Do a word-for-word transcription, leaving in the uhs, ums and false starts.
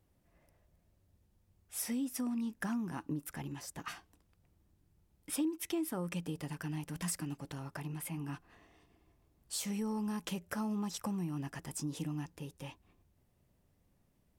膵臓にがんが見つかりました。精密検査を受けていただかないと確かなことは分かりませんが、腫瘍が血管を巻き込むような形に広がっていて、